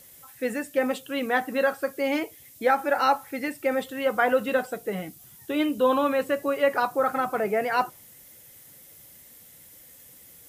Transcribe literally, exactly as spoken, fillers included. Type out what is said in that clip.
Physics, chemistry, math भी रख सकते हैं, या फिर आप फिजिक्स, केमिस्ट्री या बायोलॉजी रख सकते हैं। तो इन दोनों में से कोई एक आपको रखना पड़ेगा, यानी आप